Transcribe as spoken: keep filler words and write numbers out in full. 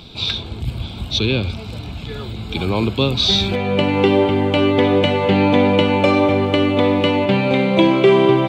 So yeah, getting on the bus.